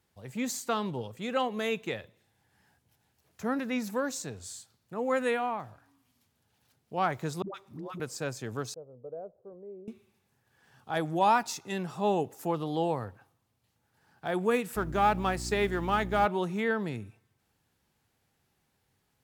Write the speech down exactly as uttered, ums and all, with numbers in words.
if you stumble, if you don't make it, turn to these verses. Know where they are. Why? Because look, look what it says here, verse seven. But as for me, I watch in hope for the Lord. I wait for God my Savior. My God will hear me.